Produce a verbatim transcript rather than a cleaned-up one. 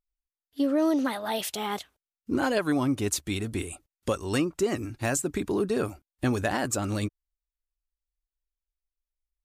You ruined my life, Dad. Not everyone gets B two B, but LinkedIn has the people who do. And with ads on LinkedIn,